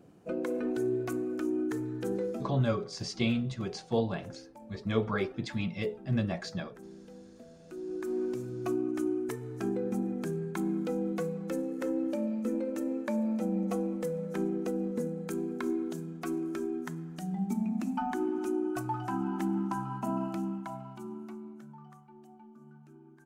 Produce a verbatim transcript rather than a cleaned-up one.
Musical note sustained to its full length, with no break between it and the next note.